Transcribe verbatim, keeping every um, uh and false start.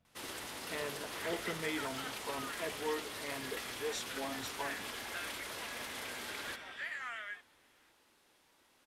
an ultimatum from Edward and this one's friend.